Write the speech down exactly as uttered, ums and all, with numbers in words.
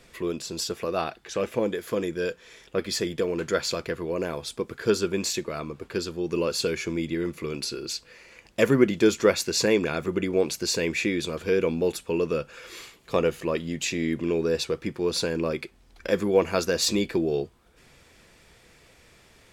influence and stuff like that, because I find it funny that, like you say, you don't want to dress like everyone else, but because of Instagram and because of all the like social media influencers, everybody does dress the same now. Everybody wants the same shoes, and I've heard on multiple other kind of like YouTube and all this where people are saying like everyone has their sneaker wall.